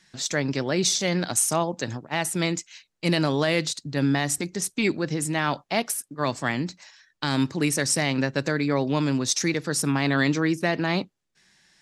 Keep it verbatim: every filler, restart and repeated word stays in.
strangulation, assault, and harassment in an alleged domestic dispute with his now ex-girlfriend. Um, police are saying that the thirty-year-old woman was treated for some minor injuries that night.